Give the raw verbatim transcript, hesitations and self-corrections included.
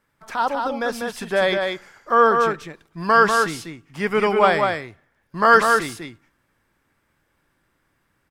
Title the message today, Urgent, urgent mercy, mercy, give it give away. It away. Mercy. mercy.